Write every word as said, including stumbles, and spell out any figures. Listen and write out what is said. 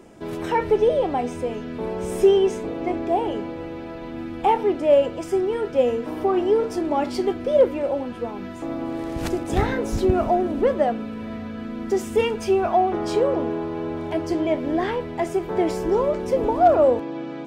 Carpe diem, I say, seize the day. Every day is a new day for you to march to the beat of your own drums, to dance to your own rhythm, to sing to your own tune, and to live life as if there's no tomorrow.